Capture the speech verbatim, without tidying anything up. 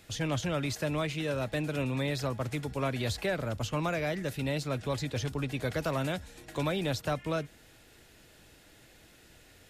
La nacionalista no hagi de dependre només del Partit Popular i Esquerra. Pasqual Maragall defineix l'actual situació política catalana com a inestable